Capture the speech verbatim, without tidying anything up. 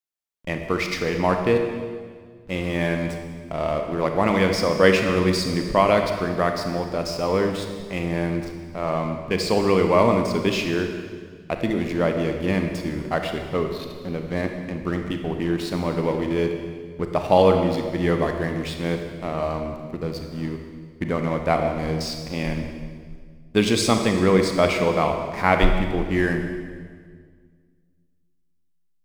and first trademarked it. And uh, we were like, why don't we have a celebration, release some new products, bring back some old bestsellers, and um, they sold really well. And then so this year, I think it was your idea again to actually host an event and bring people here, similar to what we did with the Holler music video by Granger Smith, um, for those of you who don't know what that one is. And there's just something really special about having people here